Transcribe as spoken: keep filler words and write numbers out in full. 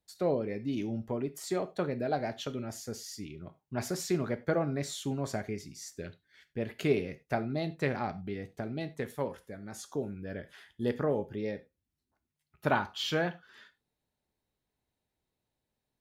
Storia di un poliziotto che dà la caccia ad un assassino. Un assassino che però nessuno sa che esiste, perché è talmente abile, è talmente forte a nascondere le proprie tracce